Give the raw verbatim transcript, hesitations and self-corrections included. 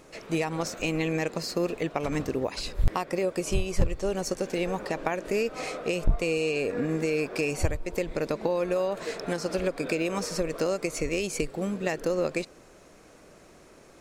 digamos, en el Mercosur, el Parlamento uruguayo. Ah, creo que sí, sobre todo nosotros tenemos que, aparte este, de que se respete el protocolo, nosotros lo que queremos es sobre todo que se dé y se cumpla todo aquello